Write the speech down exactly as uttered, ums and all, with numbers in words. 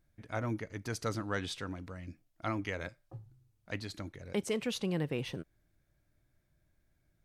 I don't get it. Just doesn't register in my brain. I don't get it. I just don't get it. It's interesting innovation.